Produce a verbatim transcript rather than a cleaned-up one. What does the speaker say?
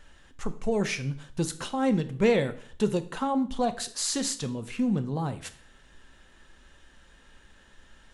proportion does climate bear to the complex system of human life?